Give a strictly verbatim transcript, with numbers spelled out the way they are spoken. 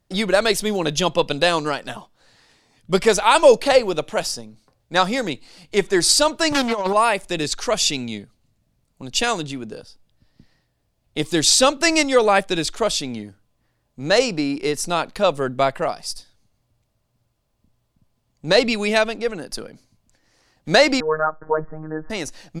you, but that makes me want to jump up and down right now. Because I'm okay with oppressing. Now hear me. If there's something in your life that is crushing you, I want to challenge you with this. If there's something in your life that is crushing you, maybe it's not covered by Christ. Maybe we haven't given it to Him. Maybe we're not placing it in His hands.